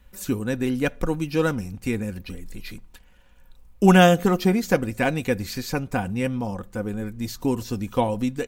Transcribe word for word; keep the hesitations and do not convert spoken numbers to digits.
degli approvvigionamenti energetici. Una crocerista britannica di sessanta anni è morta venerdì scorso di Covid